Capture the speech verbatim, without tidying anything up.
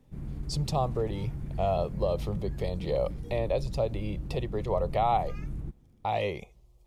some Tom Brady uh, love from Vic Fangio. And as a Teddy, Teddy Bridgewater guy, I